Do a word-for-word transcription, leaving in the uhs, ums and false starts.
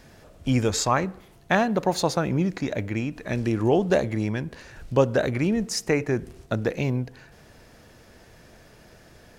either side. And the Prophet ﷺ immediately agreed, and they wrote the agreement, but the agreement stated at the end